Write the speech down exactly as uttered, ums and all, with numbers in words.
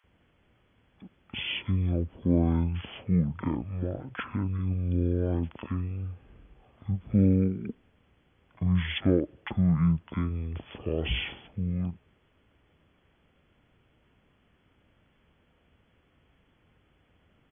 Singapore food that much anymore. I think people resort to eating fast food.